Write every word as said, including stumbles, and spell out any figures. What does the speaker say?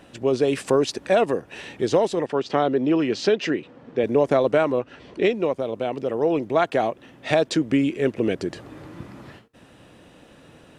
was a first ever. It's also the first time in nearly a century that North Alabama, in North Alabama, that a rolling blackout had to be implemented.